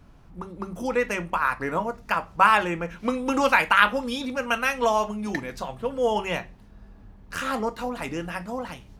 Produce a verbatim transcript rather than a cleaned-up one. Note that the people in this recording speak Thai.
มึงมึงพูดได้เต็มปากเลยนะว่ากลับบ้านเลยไหมมึงมึงดูสายตาพวกนี้ที่มันมานั่งรอมึงอยู่เนี่ยสองชั่วโมงเนี่ยค่ารถเท่าไหร่เดินทางเท่าไหร่